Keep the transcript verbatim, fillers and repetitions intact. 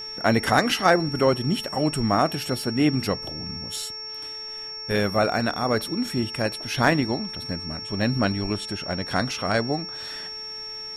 Eine Krankschreibung bedeutet nicht automatisch, dass der Nebenjob ruhen muss. Äh, weil eine Arbeitsunfähigkeitsbescheinigung, das nennt man, so nennt man juristisch eine Krankschreibung,